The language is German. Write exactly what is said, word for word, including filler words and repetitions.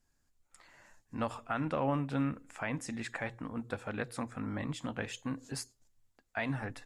Noch andauernden Feindseligkeiten und der Verletzung von Menschenrechten ist Einhalt